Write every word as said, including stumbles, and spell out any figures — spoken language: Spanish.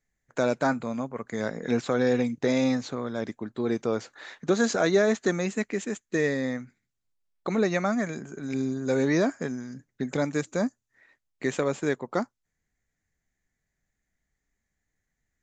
afectara tanto, ¿no? Porque el sol era intenso, la agricultura y todo eso. Entonces, allá este me dice que es este, ¿cómo le llaman el- el- la bebida? El filtrante este, que es a base de coca.